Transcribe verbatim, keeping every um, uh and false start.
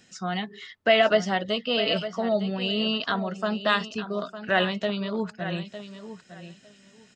persona, pero a pesar de que es como muy amor fantástico, realmente a mí me gusta.